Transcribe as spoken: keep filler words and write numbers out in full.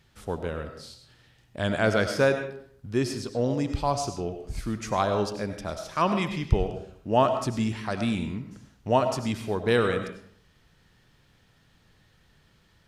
forbearance. And as I said, this is only possible through trials and tests. How many people want to be halim, want to be forbearant,